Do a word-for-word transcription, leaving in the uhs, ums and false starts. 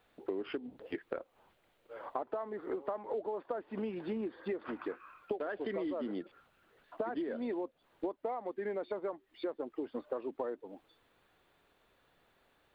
вышибать их-то. А там, их, там около ста семи единиц техники. ста семи единиц? ста семи, вот, вот там, вот именно сейчас я, вам, сейчас я вам точно скажу по этому.